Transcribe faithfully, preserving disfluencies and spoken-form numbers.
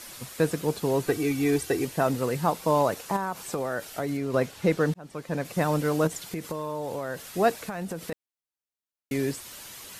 physical tools that you use that you've found really helpful, like apps, or are you like paper and pencil kind of calendar list people, or what kinds of things do you use